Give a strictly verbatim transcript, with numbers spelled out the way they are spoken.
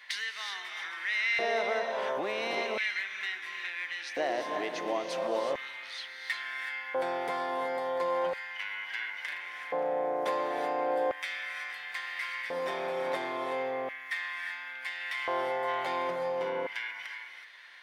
Live on forever when we're remembered as that which once was.